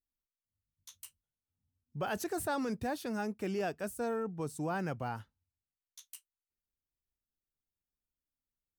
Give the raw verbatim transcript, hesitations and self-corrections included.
Ba a cika samun tashin hankali a ƙasar Botswana ba.